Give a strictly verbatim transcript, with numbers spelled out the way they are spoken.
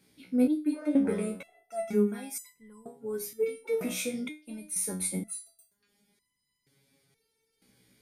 Many people believed that the revised law was very deficient in its substance.